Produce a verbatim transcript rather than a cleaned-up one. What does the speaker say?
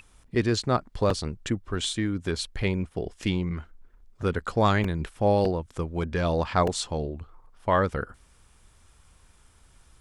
It is not pleasant to pursue this painful theme, the decline and fall of the Waddell household, farther.